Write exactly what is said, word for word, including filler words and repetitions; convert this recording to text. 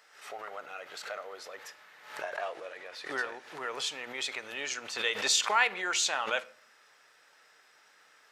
for me and whatnot. I just kind of always liked that outlet, I guess you could we were, say. We were listening to music in the newsroom today. Describe your sound. I've